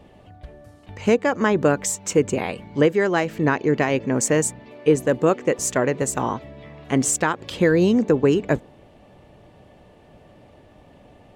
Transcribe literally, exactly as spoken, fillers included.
Pick up my books today. Live Your Life, Not Your Diagnosis is the book that started this all. And stop carrying the weight of